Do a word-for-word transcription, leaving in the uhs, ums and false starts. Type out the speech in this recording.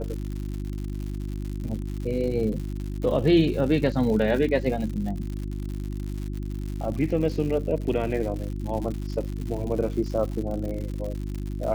Okay. तो अभी अभी कैसा मूड है, अभी कैसे गाने सुन रहे हैं? अभी तो मैं सुन रहा था पुराने गाने, मोहम्मद सफ मोहम्मद रफ़ी साहब के गाने और